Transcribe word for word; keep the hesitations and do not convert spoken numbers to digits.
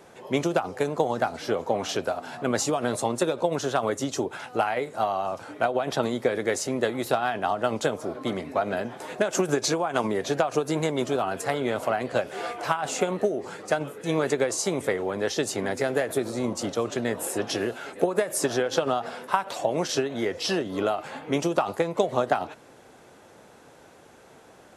民主党跟共和党是有共识的，那么希望能从这个共识上为基础来呃来完成一个这个新的预算案，然后让政府避免关门。那除此之外呢，我们也知道说，今天民主党的参议员弗兰肯他宣布将因为这个性绯闻的事情呢，将在最近几周之内辞职。不过在辞职的时候呢，他同时也质疑了民主党跟共和党